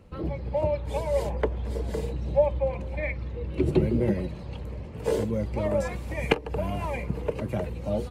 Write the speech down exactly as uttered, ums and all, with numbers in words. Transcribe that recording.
It's been buried. Good work, guys. Uh, okay, hold.